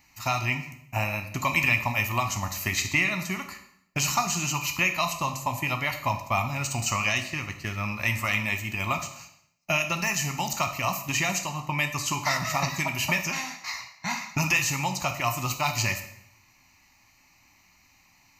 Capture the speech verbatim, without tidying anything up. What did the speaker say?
vergadering. Uh, toen kwam iedereen kwam even langs om haar te feliciteren natuurlijk. En zo gauw ze dus op spreekafstand van Vera Bergkamp kwamen... en er stond zo'n rijtje, weet je, dan één voor één even iedereen langs... Uh, dan deden ze hun mondkapje af. Dus juist op het moment dat ze elkaar zouden kunnen besmetten... dan deden ze hun mondkapje af en dan spraken ze even...